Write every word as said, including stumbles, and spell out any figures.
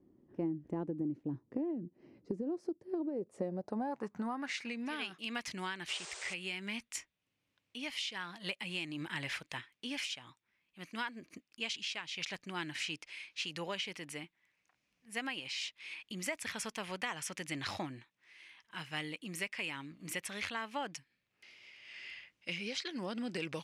כן, תיארת את זה נפלא. כן, שזה לא סותר בעצם, את אומרת, זה תנועה משלימה. תראי, אם התנועה הנפשית קיימת, אי אפשר לעיין עם א' אותה, אי אפשר. אם התנועה, יש אישה שיש לה תנועה נפשית, שהיא דורשת את זה, זה מה יש. עם זה צריך לעשות עבודה, לעשות את זה נכון. אבל אם זה קיים, עם זה צריך לעבוד. יש לנו עוד מודל